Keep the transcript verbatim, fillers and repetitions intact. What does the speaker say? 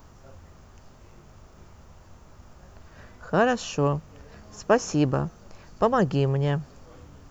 хорошо спасибо помоги мне